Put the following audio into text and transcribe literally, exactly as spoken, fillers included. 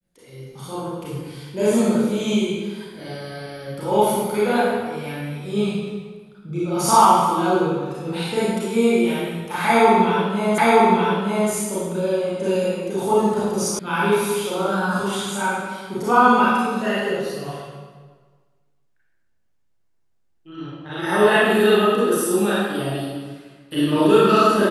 التخرج كده لازم يبقى في آه، توافق كده يعني ايه، بيبقى صعب في الاول، بتبقى محتاج ايه يعني تحاول مع الناس تحاول مع الناس طب ت- تاخد انت التاسك معرفش، طب انا هخش اساعدك. كنت بعمل مع التيم بتاعي كده بصراحة. مم. انا بحاول اعمل كده برضو، بس هما يعني الموضوع بيبقى اكتر